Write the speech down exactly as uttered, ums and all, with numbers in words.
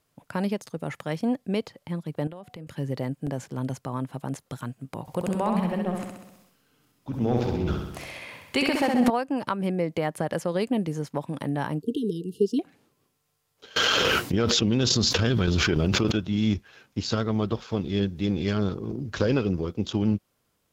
kann ich jetzt drüber sprechen mit Henrik Wendorf, dem Präsidenten des Landesbauernverbands Brandenburg. Guten Morgen, Herr Wendorf. Guten Morgen, Frau Wiener. Dicke, fetten Wolken am Himmel derzeit. Es soll regnen dieses Wochenende. Ein guter Morgen für Sie? Ja, zumindest teilweise für Landwirte, die, ich sage mal, doch von eher, den eher kleineren Wolkenzonen